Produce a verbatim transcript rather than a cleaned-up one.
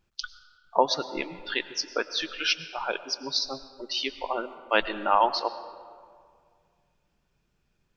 Außerdem treten sie bei zyklischen Verhaltensmustern und hier vor allem bei den Nahrungsaufnahmen auf.